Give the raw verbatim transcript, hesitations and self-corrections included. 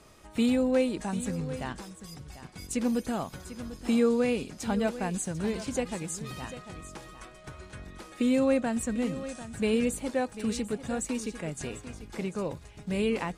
브이오에이 방송입니다. 지금부터 브이오에이 저녁 방송을 시작하겠습니다. 브이오에이 방송은 매일 새벽 두 시부터 세 시까지 그리고 매일 아침